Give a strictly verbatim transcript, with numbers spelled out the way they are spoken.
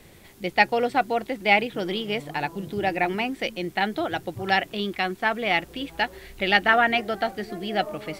Destacó los aportes de Aris Rodríguez a la cultura granmense, en tanto la popular e incansable artista relataba anécdotas de su vida profesional.